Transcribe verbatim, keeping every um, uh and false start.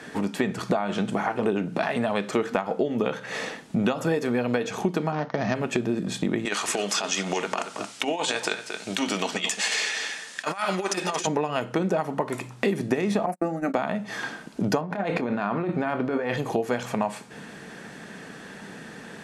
voor de twintigduizend, waren er dus bijna weer terug daaronder. Dat weten we weer een beetje goed te maken. Hemmeltje dus die we hier gevormd gaan zien worden, maar het doorzetten doet het nog niet. En waarom wordt dit nou zo'n belangrijk punt? Daarvoor pak ik even deze afbeelding erbij. Dan kijken we namelijk naar de beweging grofweg vanaf